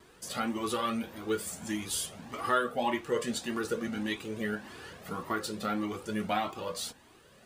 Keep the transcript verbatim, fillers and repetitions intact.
As time goes on with these higher quality protein skimmers that we've been making here for quite some time, and with the new bio pellets,